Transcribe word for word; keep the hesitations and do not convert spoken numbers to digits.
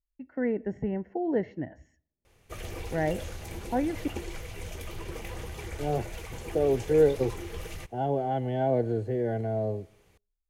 you create the same foolishness, right? How you feel? Oh, so true. I, I mean, I was just hearing uh,